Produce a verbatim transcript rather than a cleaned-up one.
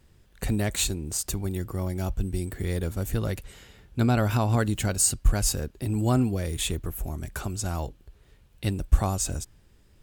connections to when you're growing up and being creative. I feel like no matter how hard you try to suppress it, in one way, shape, or form, it comes out in the process.